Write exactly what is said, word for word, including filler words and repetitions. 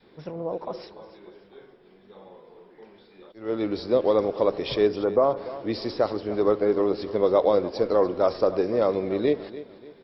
უზრუნველყოს. პირველი ივლისიდან ყველა მოქალაქე შეიძლება, ვისი სახლის მიმდებარე ტერიტორიაზე იქნება გაყვანილი ცენტრალური გასადენი, ანუ მილი